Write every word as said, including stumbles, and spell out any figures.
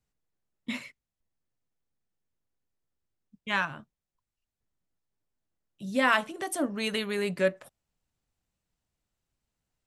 Yeah. Yeah, I think that's a really, really good